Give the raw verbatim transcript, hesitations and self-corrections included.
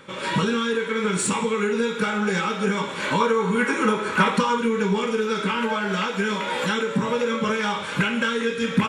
പതിനായിരക്കണക്കിന് സഭകൾ എഴുന്നേൽക്കാനുള്ള ആഗ്രഹം, ഓരോ വീടുകളും കർത്താവിലൂടെ വേർതിരിത് കാണുവാനുള്ള ആഗ്രഹം. ഞാൻ ഒരു പ്രവചനം പറയാം. രണ്ടായിരത്തി